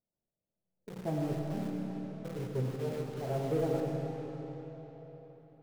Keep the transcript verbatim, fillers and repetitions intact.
Esta noche encontró la bandera